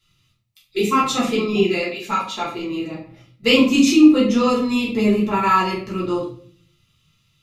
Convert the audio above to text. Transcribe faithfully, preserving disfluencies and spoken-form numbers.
Mi faccia finire, mi faccia finire. venticinque giorni per riparare il prodotto.